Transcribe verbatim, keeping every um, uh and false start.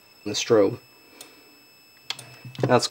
the strobe. That's